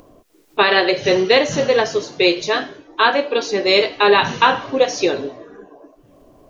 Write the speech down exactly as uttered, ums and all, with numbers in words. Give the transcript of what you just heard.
Para defenderse de la sospecha, ha de proceder a la abjuración.